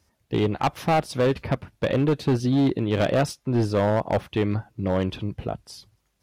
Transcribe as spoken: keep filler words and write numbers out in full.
Den Abfahrts-Weltcup beendete sie in ihrer ersten Saison auf dem neunten Platz.